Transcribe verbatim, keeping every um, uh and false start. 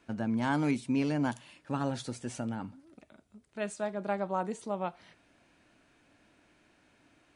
Damjanović, Milena, hvala što ste sa nama. Pre svega, draga Vladislava,